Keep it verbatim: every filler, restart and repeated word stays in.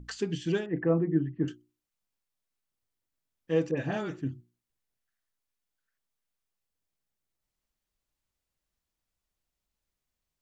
kısa bir süre ekranda gözükür. Evet, evet.